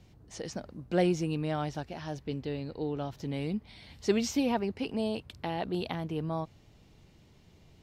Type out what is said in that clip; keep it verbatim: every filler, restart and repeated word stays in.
so it's not blazing in my eyes like it has been doing all afternoon. So we're just here having a picnic, uh, me, Andy and Mark.